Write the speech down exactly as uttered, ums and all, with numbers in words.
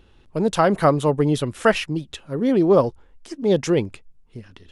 When the time comes, I'll bring you some fresh meat. I really will. Get me a drink," he added.